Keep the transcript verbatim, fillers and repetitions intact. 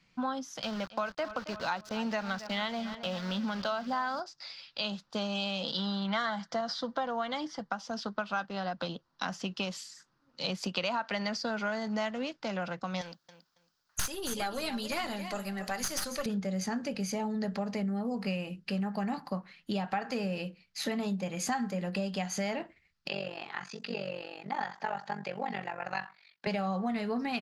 cómo es el deporte, porque al ser internacional es el mismo en todos lados. Este, y nada, está súper buena y se pasa súper rápido la peli. Así que es, eh, si querés aprender sobre roller derby, te lo recomiendo. Sí, la voy a mirar porque me parece súper interesante que sea un deporte nuevo que, que no conozco y aparte suena interesante lo que hay que hacer, eh, así que nada, está bastante bueno la verdad. Pero bueno, y vos me,